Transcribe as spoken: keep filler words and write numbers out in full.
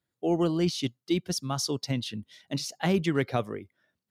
or release your deepest muscle tension and just aid your recovery.